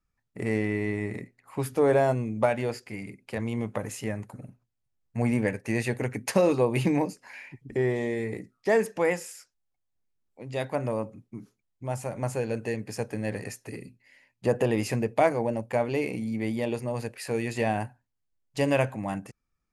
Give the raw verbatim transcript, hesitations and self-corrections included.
Eh, justo eran varios que, que a mí me parecían como muy divertidos. Yo creo que todos lo vimos. Eh, ya después, ya cuando más, a- más adelante empecé a tener este ya televisión de pago, bueno, cable, y veía los nuevos episodios, ya, ya no era como antes.